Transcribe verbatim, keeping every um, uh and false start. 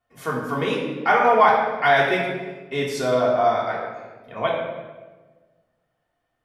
For for me, I don't know why. I, I think it's uh, uh I, you know what?